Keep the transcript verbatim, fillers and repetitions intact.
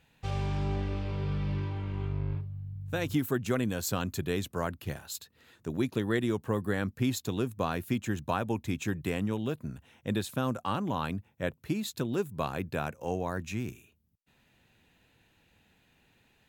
Thank you for joining us on today's broadcast. The weekly radio program Peace to Live By features Bible teacher Daniel Litton and is found online at peace to live by dot org.